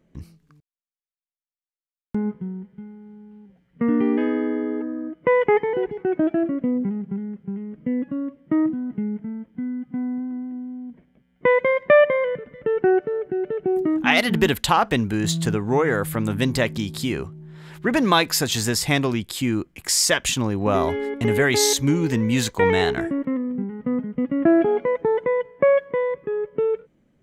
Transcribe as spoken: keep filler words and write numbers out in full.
I added a bit of top-end boost to the Royer from the Vintech E Q. Ribbon mics such as this handle E Q exceptionally well in a very smooth and musical manner.